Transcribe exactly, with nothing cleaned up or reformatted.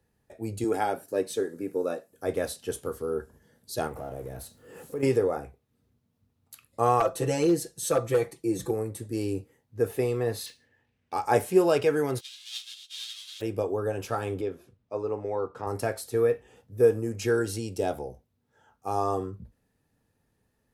We do have like certain people that I guess just prefer SoundCloud, I guess. But either way, uh, today's subject is going to be the famous, I feel like everyone's, but we're going to try and give a little more context to it, the New Jersey Devil. Um,